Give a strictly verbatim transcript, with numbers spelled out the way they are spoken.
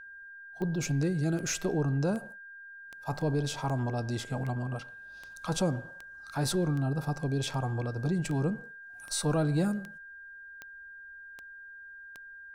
Xuddi shunday yana uchta o'rinda fatvo berish harom bo'ladi deyishgan ulamolar. Qachon, qaysi o'rinlarda fatvo berish harom bo'ladi? Birinchi o'rin, so'ralgan